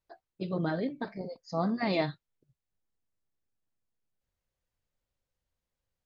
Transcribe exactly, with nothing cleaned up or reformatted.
Ibu Malin pakai Rexona ya?